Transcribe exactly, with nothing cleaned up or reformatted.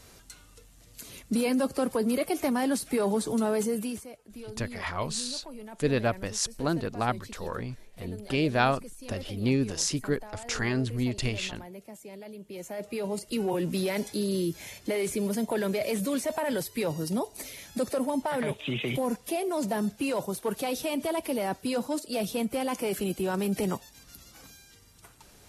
Bien, doctor, pues mire que el tema de los piojos, uno a veces dice, Dios mío, he took a house, fitted up a splendid laboratory, and gave out that he knew the secret of transmutation. La limpieza de piojos y volvían y le decimos en Colombia, es dulce para los piojos, ¿no? Doctor Juan Pablo, sí, sí. ¿Por qué nos dan piojos? Porque hay gente a la que le da piojos y hay gente a la que definitivamente no.